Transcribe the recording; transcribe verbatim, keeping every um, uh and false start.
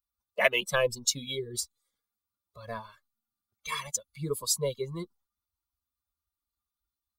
that many times in two years. But, uh, God, that's a beautiful snake, isn't it?